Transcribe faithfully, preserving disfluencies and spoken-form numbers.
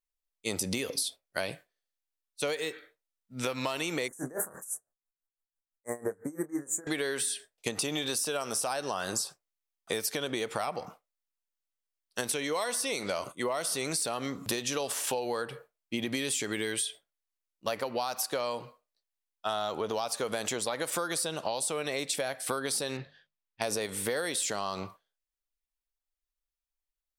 into deals, right? So it the money makes a difference. And if B two B distributors continue to sit on the sidelines, it's going to be a problem. And so you are seeing, though, you are seeing some digital forward B two B distributors like a Watsco, uh, with Watsco Ventures, like a Ferguson, also in H V A C. Ferguson has a very strong